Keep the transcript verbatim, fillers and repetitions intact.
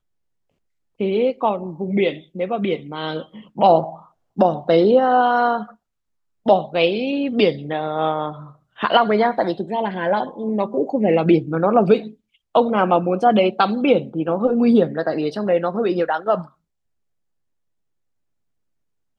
Thế còn vùng biển, nếu mà biển mà bỏ bỏ cái ờ, bỏ cái biển ờ, Hạ Long về nha, tại vì thực ra là Hạ Long nó cũng không phải là biển mà nó là vịnh. Ông nào mà muốn ra đấy tắm biển thì nó hơi nguy hiểm, là tại vì ở trong đấy nó hơi bị nhiều đá ngầm.